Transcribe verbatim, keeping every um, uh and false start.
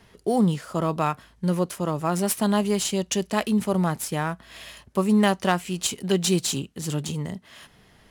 u nich choroba nowotworowa, zastanawia się, czy ta informacja powinna trafić do dzieci z rodziny.